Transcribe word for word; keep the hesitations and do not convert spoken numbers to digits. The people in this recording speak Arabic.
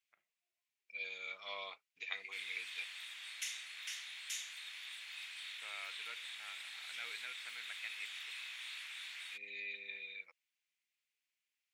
اه آه، دي حاجة مهمة جدا. فدلوقتي احنا ناوي ناوي تسمي المكان ايه بالظبط؟ آه،